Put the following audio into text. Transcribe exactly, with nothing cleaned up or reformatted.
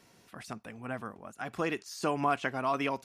or something, whatever it was. I played it so much. I got all the